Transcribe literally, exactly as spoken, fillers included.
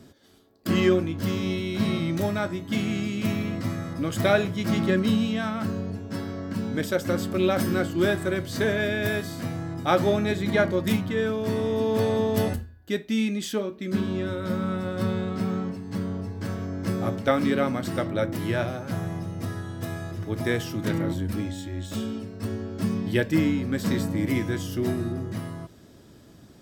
Ιωνική, μοναδική, νοσταλγική και μία, μέσα στα σπλάχνα σου έθρεψες αγώνες για το δίκαιο και την ισοτιμία. Απ' τα όνειρά μας τα πλατιά ποτέ σου δεν θα σβήσεις, γιατί μες στις θηρίδες σου